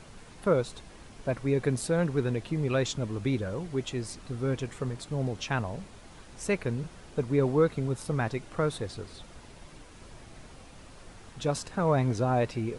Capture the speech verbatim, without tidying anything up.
First, that we are concerned with an accumulation of libido, which is diverted from its normal channel. Second, that we are working with somatic processes. Just how anxiety